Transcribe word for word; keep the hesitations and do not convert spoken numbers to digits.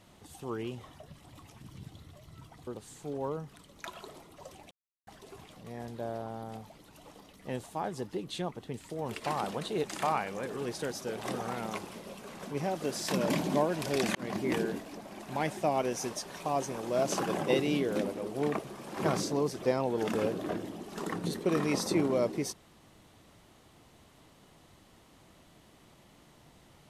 three, for the four, and uh, and five is a big jump between four and five. Once you hit five, it really starts to run around. We have this uh, garden hose right here. My thought is it's causing less of an eddy or like a whoop, kind of slows it down a little bit. Just put in these two uh, pieces.